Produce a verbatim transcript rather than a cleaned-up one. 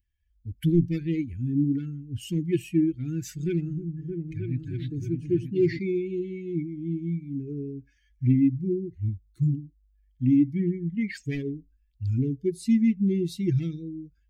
Au tour pareil à un moulin, au sang bien sûr à un frelin, car les chauffeurs se snéchine, les bourricots, les buts, les chevaux, n'allant pas si vite ni si haut,